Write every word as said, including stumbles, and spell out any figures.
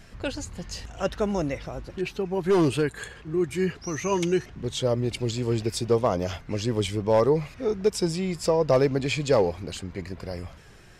korzystać. Od komuny chodzę. Jest to obowiązek ludzi porządnych. Bo trzeba mieć możliwość decydowania, możliwość wyboru, decyzji, co dalej będzie się działo w naszym pięknym kraju.